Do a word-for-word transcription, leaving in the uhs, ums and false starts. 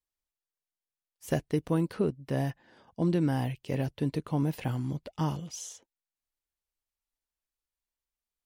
Sätt dig på en kudde om du märker att du inte kommer framåt alls.